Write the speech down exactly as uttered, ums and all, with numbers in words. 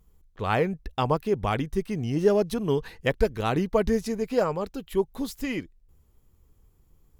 Client আমাকে বাড়ি থেকে নিয়ে যাওয়ার জন্য একটা গাড়ি পাঠিয়েছে দেখে আমার তো চক্ষুস্থির!